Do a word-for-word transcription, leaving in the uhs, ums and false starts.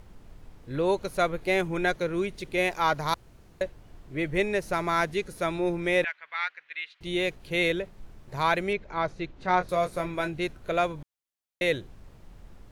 लोकसभकेँ हुनक रुचिकेँ आधार पर विभिन्न सामाजिक समूहमे रखबाक दृष्टिएँ खेल, धार्मिक आ शिक्षा सँ सम्बन्धित क्लब बनाओल गेल।